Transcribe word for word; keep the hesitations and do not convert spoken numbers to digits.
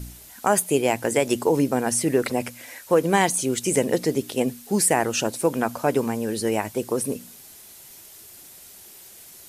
Azt írják az egyik oviban a szülőknek, hogy március tizenötödikén Huszárosat fognak hagyományőrző játékozni.